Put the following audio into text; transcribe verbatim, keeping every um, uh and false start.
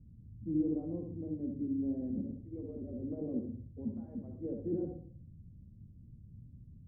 διοργανώσουμε με, την, με το Σύλλογο Εργαζομένων ΟΤΑ Επαρχίας Σύρας